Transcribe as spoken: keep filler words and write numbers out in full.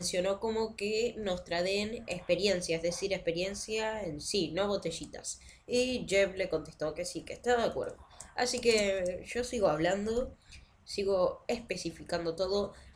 mencionó como que nos traen experiencia, es decir, experiencia en sí, no botellitas. Y Jeff le contestó que sí, que estaba de acuerdo. Así que yo sigo hablando, sigo especificando todo.